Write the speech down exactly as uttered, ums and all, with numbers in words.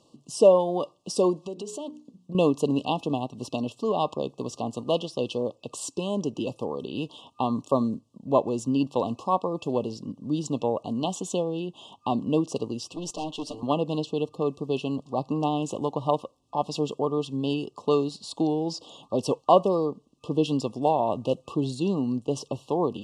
So, so the dissent notes that in the aftermath of the Spanish flu outbreak, the Wisconsin legislature expanded the authority um, from what was needful and proper to what is reasonable and necessary, um, notes that at least three statutes and one administrative code provision recognize that local health officers' orders may close schools, right? So other provisions of law that presume this authority